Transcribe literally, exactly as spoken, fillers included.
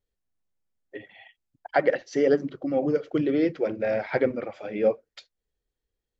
حاجة أساسية لازم تكون موجودة في كل بيت ولا حاجة من الرفاهيات؟